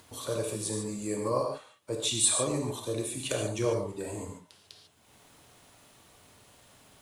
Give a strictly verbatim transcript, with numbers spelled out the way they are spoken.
مختلف زندگی ما و چیزهای مختلفی که انجام می‌دهیم.